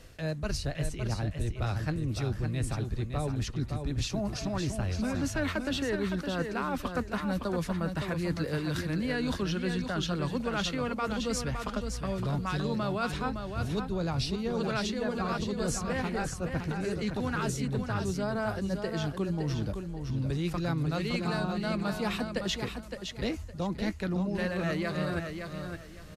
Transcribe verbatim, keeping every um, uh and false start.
برشا اسئله على البريبا. خلينا نجاوبوا الناس على البريبا ومشكله البريبا. شنو شنو اللي صاير؟ ما صاير حتى شيء. الريزلتات طلع فقط. احنا توا فما التحريات الاخرانيه يخرج الريزلتات ان شاء الله غدوه العشيه ولا بعد غدوه الصباح فقط. معلومه واضحه. غدوه العشيه غدوه العشيه ولا بعد غدوه الصباح اقصى تقدير يكون على السيت نتاع الوزاره. النتائج الكل موجوده مريقله منظمه ما فيها حتى اشكال. دونك هكا الامور. لا لا لا